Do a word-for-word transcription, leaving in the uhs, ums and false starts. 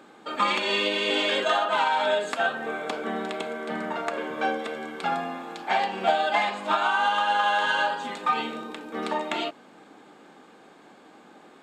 Be the barrister. And the next time you feel